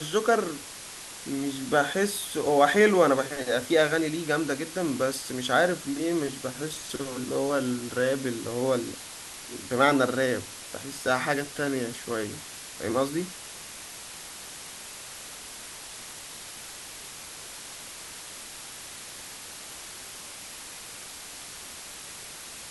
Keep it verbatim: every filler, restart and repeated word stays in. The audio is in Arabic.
الجوكر مش بحس هو حلو، انا بحس في اغاني ليه جامده جدا، بس مش عارف ليه مش بحسه اللي هو الراب اللي هو ال... بمعنى الراب، بحسها حاجه تانية شويه. فاهم قصدي؟